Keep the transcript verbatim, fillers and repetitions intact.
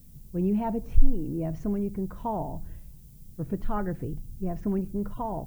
When you have a team, you have someone you can call for photography, you have someone you can call